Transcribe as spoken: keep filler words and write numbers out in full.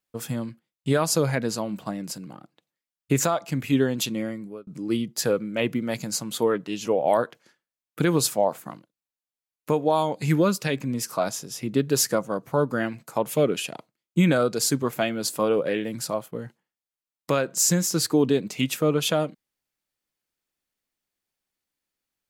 of him, he also had his own plans in mind. He thought computer engineering would lead to maybe making some sort of digital art, but it was far from it. But while he was taking these classes, he did discover a program called Photoshop. You know, the super famous photo editing software. But since the school didn't teach Photoshop,